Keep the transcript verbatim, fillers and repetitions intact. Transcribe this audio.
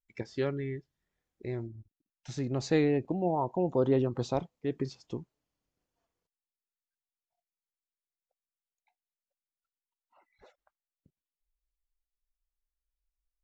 aplicaciones. em, entonces, no sé, ¿cómo, cómo podría yo empezar? ¿Qué piensas tú?